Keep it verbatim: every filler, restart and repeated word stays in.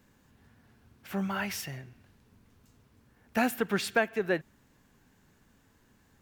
for my sin. That's the perspective that